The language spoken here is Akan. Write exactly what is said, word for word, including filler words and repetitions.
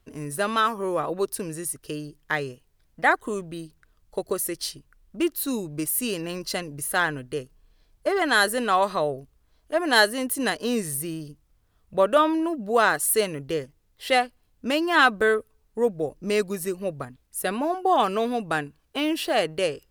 ndzɛmba ahorow a obotum dze sika yi ayɛ. Da kor bi, Kokosekyi bi tuu besii ne nkyɛn bisaa no dɛ, "Ebɛnadze na ɔhaw wo? Ebɛnadze nti na inndzidzi?" Bɔdɔm no buaa see no dɛ, "Hwɛ, menya aber robɔ m'egudzi ho ban. Sɛ mombɔɔ no ho ban nhwɛɛ dɛ